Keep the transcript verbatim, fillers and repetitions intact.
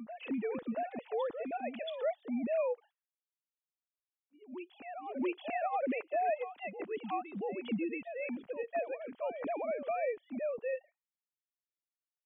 It goes back and forth and I can stress that, you know, we can't, we can't automate that. It's technically possible we can do these things, but that's what I'm talking about. My advice, you know, that